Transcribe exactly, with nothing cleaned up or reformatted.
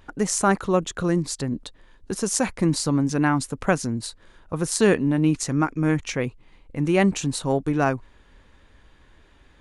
This psychological instant that a second summons announced the presence of a certain Anita McMurtry in the entrance hall below.